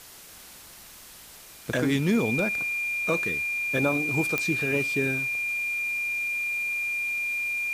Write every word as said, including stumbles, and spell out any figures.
Dat en, kun je nu ontdekken. Oké. Okay. En dan hoeft dat sigaretje